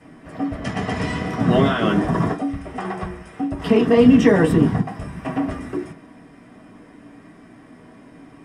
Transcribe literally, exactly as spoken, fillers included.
Long Island. Cape May, New Jersey.